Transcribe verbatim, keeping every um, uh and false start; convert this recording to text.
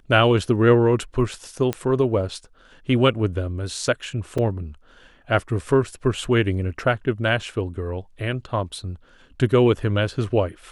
Now, as the railroads pushed still further west, he went with them as section foreman, after first persuading an attractive Nashville girl, Ann Thompson, to go with him as his wife.